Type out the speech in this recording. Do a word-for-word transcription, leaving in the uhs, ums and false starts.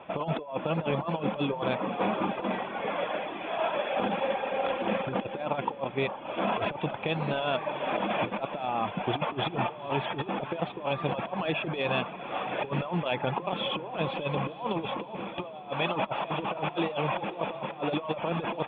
pronto a prendere in mano il pallone. Senza terra Corvi, lasciato da Ken, giocata così così un po' riscossa per Sorensen, ma Tomma esce bene con Ondrejka, ancora Sorensen, buono lo stop, meno il passaggio per Valeri, un po' corta la palla, allora la prende